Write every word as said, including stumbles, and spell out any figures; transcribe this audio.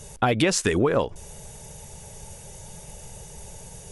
I guess they will.